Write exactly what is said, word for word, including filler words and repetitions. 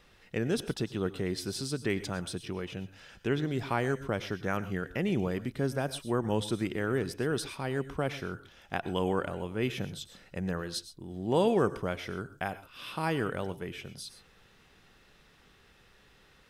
And in this particular case, this is a daytime situation. There's going to be higher pressure down here anyway because that's where most of the air is. There is higher pressure at lower elevations, and there is lower pressure at higher elevations.